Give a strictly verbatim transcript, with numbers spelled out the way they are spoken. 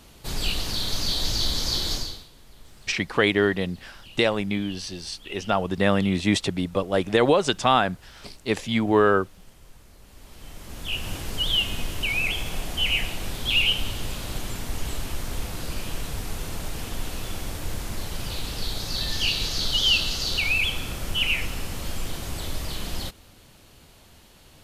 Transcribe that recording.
She cratered, and Daily News is is not what the Daily News used to be. But like, there was a time, if you were